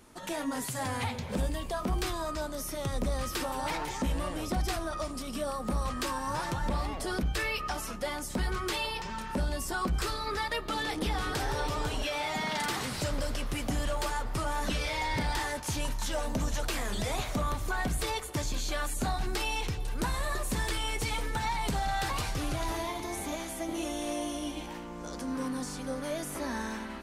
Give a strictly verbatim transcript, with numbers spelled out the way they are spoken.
눈을 떠보면 어느새 dance floor 네 몸이 저절로 움직여 one more one two three also dance with me feeling so cool 나를 불러 yo oh yeah 좀 더 깊이 들어와 봐 yeah 아직 좀 부족한데 four five six 다시 shots on me 망설이지 말고 네가 알던 세상이 너도 무너지고 있어